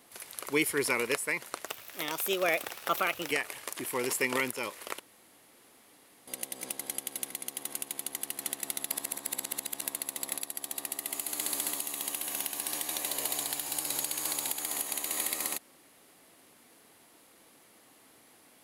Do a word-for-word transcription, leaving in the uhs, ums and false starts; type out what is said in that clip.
wafers out of this thing. And I'll see where how far I can get before this thing runs out.